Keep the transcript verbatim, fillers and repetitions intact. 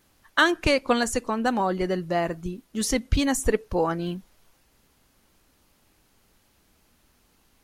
Anche con la seconda moglie del Verdi, Giuseppina Strepponi.